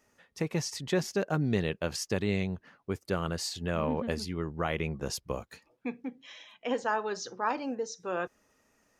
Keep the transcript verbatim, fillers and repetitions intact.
Take us to just a, a minute of studying with Donna Snow as you were writing this book. As I was writing this book,